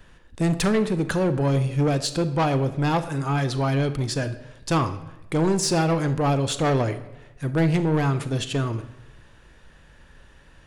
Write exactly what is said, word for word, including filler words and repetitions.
Then turning to the colored boy who had stood by with mouth and eyes wide open, he said, "Tom, go and saddle and bridle Starlight, and bring him around for this gentleman."